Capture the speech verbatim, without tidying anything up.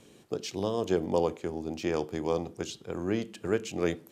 much larger molecule than G L P one, which originally